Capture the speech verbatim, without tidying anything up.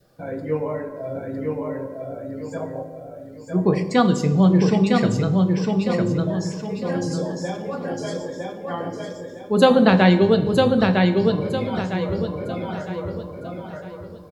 呃，your 呃 your 呃 yourself。如果是这样的情况，就说明什么呢？就说明什么呢？说明什么呢？我再问大家一个问题，我再问大家一个问题，我再问大家一个问题，我再问大家一个问题。